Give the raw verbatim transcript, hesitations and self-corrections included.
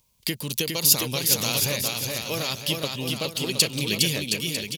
کہ کرتے پر سانبر کا داغ ہے اور آپ کی پتلون پر تھوڑی چٹنی لگی ہے.